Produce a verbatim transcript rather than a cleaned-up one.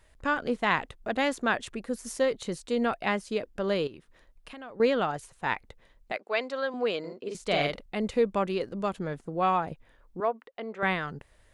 Partly that, but as much because the searchers do not as yet believe, cannot realise the fact, that Gwendolyn Wynne is dead and her body at the bottom of the Wye, robbed and drowned.